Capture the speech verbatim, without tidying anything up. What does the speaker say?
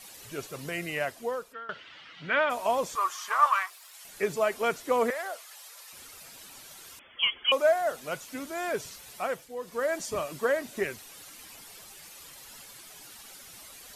just a maniac worker. Now also Shelley is like, let's go here. Let's go there. Let's do this. I have four grandson, grandkids.